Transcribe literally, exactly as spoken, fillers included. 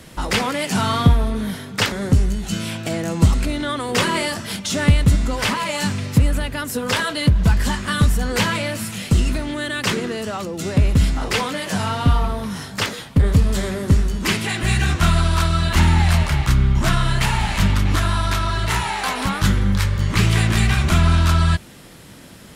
I want it all, mm, and I'm walking on a wire, trying to go higher. Feels like I'm surrounded by clowns and liars, even when I give it all away. I want it all. Mm-hmm. We came here to run, run, run. Uh-huh. We came here to run.